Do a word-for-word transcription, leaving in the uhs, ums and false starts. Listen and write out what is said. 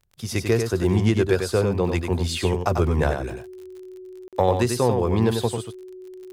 qui séquestre des milliers de personnes dans des conditions abominables. En décembre mille neuf cent soixante...